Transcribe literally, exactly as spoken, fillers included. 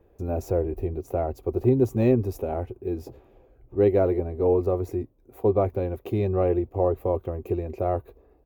necessarily the team that starts. But the team that's named to start is Ray Galligan in goals, obviously. Full back line of Cian Riley, Pádraig Faulkner and Killian Clark.